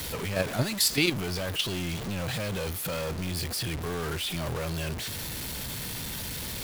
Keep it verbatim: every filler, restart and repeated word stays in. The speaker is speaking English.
that we had. I think Steve was actually, you know, head of uh, Music City Brewers, you know, around then.